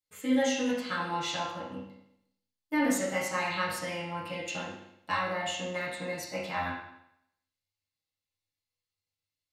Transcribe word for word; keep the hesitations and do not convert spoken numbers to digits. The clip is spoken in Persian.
رفیقشون رو تماشا کنید. نه مثل پسر همسایه ما که چون برادرشون نتونست بکرم.